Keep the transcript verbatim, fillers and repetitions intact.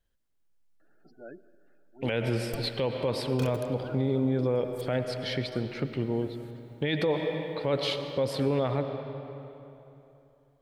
Ja, das, ich glaube, Barcelona hat noch nie in ihrer Vereinsgeschichte ein Triple geholt. Nee, doch, Quatsch. Barcelona hat